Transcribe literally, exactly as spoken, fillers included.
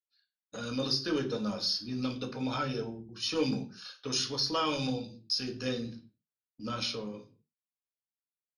милостивий до нас, Він нам допомагає у всьому. Тож вославимо цей день нашого